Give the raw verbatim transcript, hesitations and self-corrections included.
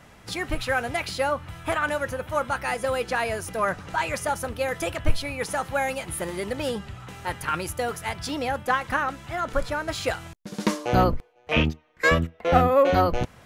It's your picture on the next show. Head on over to the four Buckeyes O H I O store, buy yourself some gear, take a picture of yourself wearing it, and send it in to me at tommy stokes at gmail dot com, and I'll put you on the show. O H I O